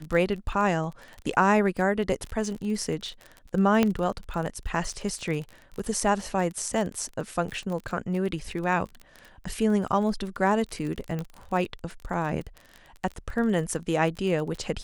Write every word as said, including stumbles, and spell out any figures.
the braided pile, the eye regarded its present usage, the mind dwelt upon its past history, with a satisfied sense of functional continuity throughout, a feeling almost of gratitude and quite of pride, at the permanence of the idea which had